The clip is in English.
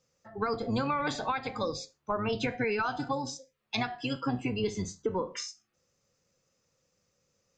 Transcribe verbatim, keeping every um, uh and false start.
wrote numerous articles for major periodicals and a few contributions to books.